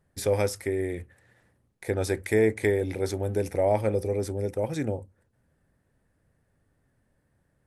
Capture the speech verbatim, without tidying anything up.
hojas que, que no sé qué, que el resumen del trabajo, el otro resumen del trabajo, sino